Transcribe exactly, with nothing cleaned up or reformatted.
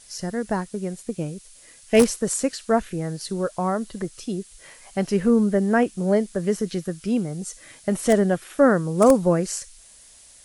set her back against the gate, faced the six ruffians who were armed to the teeth, and to whom the night lent the visages of demons, and said in a firm, low voice,